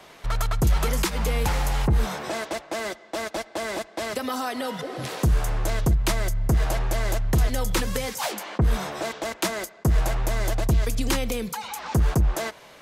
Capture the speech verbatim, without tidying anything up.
Got my heart no, heart no in the bed. Break you in, then.